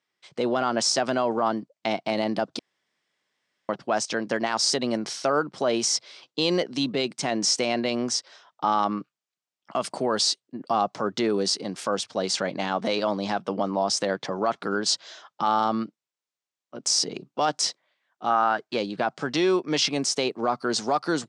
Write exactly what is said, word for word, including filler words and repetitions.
They went on a seven oh run and, and end up getting Northwestern. They're now sitting in third place in the Big Ten standings. Um, of course, uh, Purdue is in first place right now. They only have the one loss there to Rutgers. Um, let's see. But, uh, yeah, you got Purdue, Michigan State, Rutgers. Rutgers